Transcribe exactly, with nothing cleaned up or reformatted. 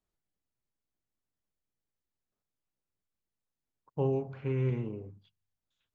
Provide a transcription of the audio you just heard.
โคเพ